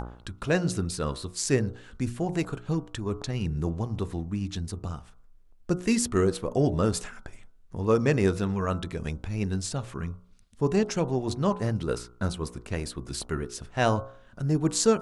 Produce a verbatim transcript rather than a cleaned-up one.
to cleanse themselves of sin before they could hope to attain the wonderful regions above. But these spirits were almost happy, although many of them were undergoing pain and suffering, for their trouble was not endless, as was the case with the spirits of hell, and they would certainly